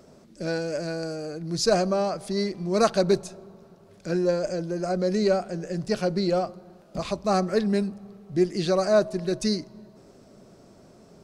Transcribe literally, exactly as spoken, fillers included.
المساهمة في مراقبة العملية الانتخابية، أحطناهم علما بالإجراءات التي